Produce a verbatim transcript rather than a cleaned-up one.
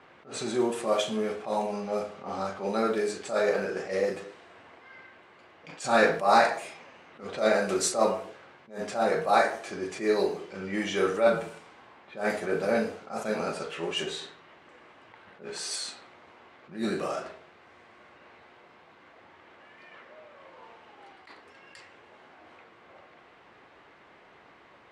This is the old fashioned way of palming a, a hackle. Nowadays they tie it in at the head, tie it back, or tie it into the stub, and then tie it back to the tail and use your rib to anchor it down. I think that's atrocious. It's really bad.